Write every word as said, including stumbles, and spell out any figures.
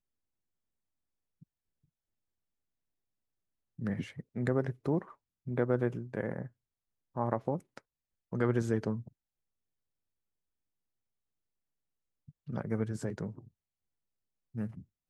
ماشي، جبل الطور، جبل العرفات، وجبل الزيتون. لا، جبل الزيتون. مم.